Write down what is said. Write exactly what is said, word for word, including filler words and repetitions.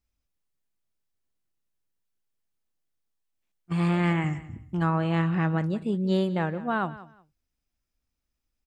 À, ngồi à, hòa mình với thiên nhiên rồi đúng không?